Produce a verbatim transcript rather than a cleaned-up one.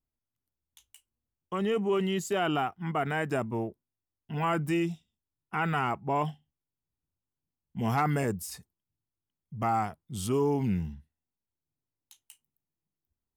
Onye bụ onye isi ala mba Niger bụ nwadi a na-akpọ Mohamed Bazoum.